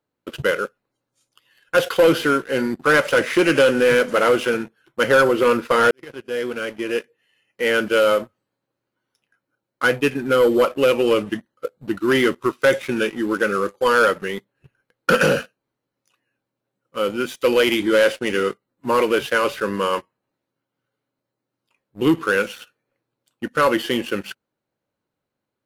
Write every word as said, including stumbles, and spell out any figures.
looks better. That's closer, and perhaps I should have done that, but I was in, my hair was on fire the other day when I did it, and uh, I didn't know what level of de degree of perfection that you were going to require of me. uh, this is the lady who asked me to model this house from uh, blueprints. You've probably seen some